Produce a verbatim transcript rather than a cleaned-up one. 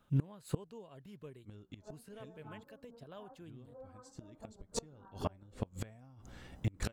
Nor sodo adibadi med et usera pemal kate chalao chuin. På hans tid ikke respekteret og regnet for værre end